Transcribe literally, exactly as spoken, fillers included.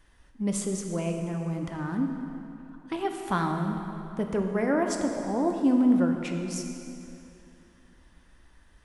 Missus Wagner went on, I have found that the rarest of all human virtues